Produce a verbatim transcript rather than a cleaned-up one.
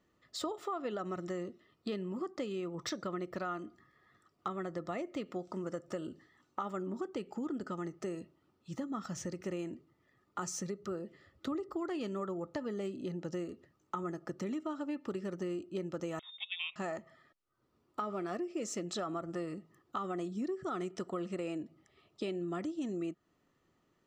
சோஃபாவில் அமர்ந்து என் முகத்தையே உற்று கவனிக்கிறான். அவனது பயத்தை போக்கும் விதத்தில் அவன் முகத்தை கூர்ந்து கவனித்து இதமாக சிரிக்கிறேன். அச்சிரிப்பு துளிக்கூட என்னோடு ஒட்டவில்லை என்பது அவனுக்கு தெளிவாகவே புரிகிறது என்பதை அவன் அருகே சென்று அமர்ந்து அவனை இறுக அணைத்து கொள்கிறேன். என் மடியின் மீது